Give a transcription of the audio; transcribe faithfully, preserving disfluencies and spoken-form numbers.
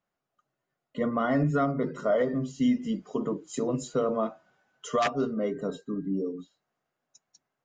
Gemeinsam betreiben sie die Produktionsfirma Troublemaker Studios.